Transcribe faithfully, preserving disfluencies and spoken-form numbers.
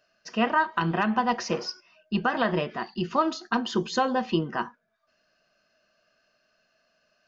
esquerra amb rampa d'accés i per la dreta i fons amb subsòl de finca.